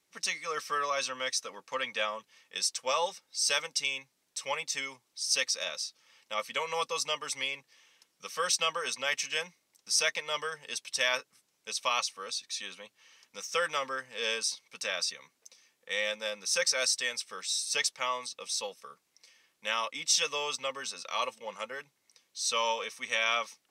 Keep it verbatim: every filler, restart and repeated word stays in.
particular fertilizer mix that we're putting down is twelve, seventeen, twenty-two, six S. Now if you don't know what those numbers mean, the first number is nitrogen, the second number is potas is phosphorus, excuse me, and the third number is potassium. And then the six S stands for six pounds of sulfur. Now each of those numbers is out of one hundred, so if we have